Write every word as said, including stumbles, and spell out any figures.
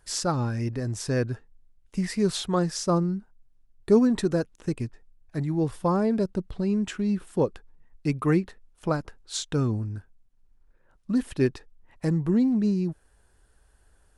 sighed and said, "Theseus, my son, go into that thicket, and you will find at the plane tree foot a great flat stone. Lift it, and bring me